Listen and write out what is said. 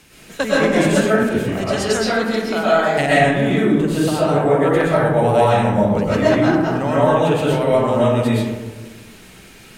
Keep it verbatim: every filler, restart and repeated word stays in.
I just turned fifty-five. I just turned fifty-five. And you decide, we're going to talk about why in a moment, but you normally just go out and run these